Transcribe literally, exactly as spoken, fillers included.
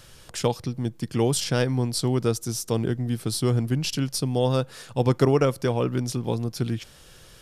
geschachtelt mit den Glasscheiben und so, dass das dann irgendwie versuchen, windstill zu machen. Aber gerade auf der Halbinsel war es natürlich